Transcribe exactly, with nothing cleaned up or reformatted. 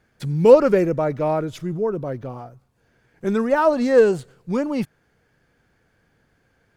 It's motivated by God. It's rewarded by God. And the reality is, when we